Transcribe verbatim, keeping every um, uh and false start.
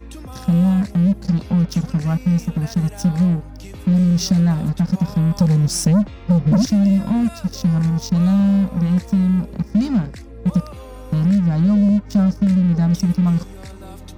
חלה עת מאוד של חברת כנסת ושל הציבור לממשלה לקחת אחריות על הנושא, ובשביל לראות שהממשלה בעצם הפנימה את הכלל, והיום אפשר אפילו במידה מסוימת לומר